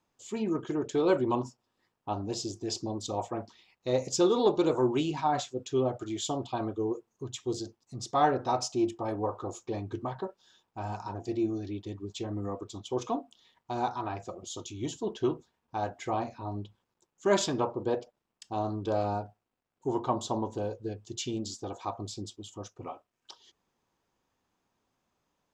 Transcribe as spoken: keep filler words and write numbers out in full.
free recruiter tool every month, and this is this month's offering. Uh, it's a little bit of a rehash of a tool I produced some time ago, which was inspired at that stage by work of Glenn Goodmacher uh, and a video that he did with Jeremy Roberts on SourceCon, uh, and I thought it was such a useful tool. I'd try and freshen it up a bit and uh, overcome some of the, the, the changes that have happened since it was first put out.